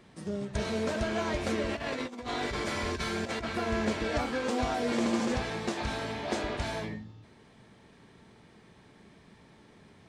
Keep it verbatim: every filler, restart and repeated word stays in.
Never lied to anyone. The other way.